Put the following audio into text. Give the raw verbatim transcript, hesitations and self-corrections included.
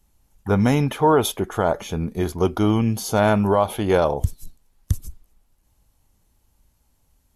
The main tourist attraction is Lagoon San Rafael.